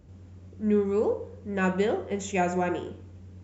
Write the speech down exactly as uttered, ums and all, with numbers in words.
Nurul Nabil and Syazwani